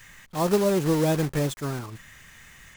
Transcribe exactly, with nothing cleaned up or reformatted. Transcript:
All the letters were read and passed around.